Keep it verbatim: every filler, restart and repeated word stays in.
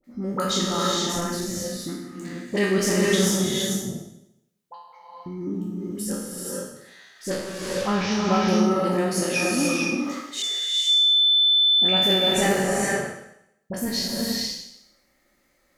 Mukbang'ı seviyorsun. Trebuie să mergem să, să ajung acolo unde vreau să ajung. La fel, la seara, asta și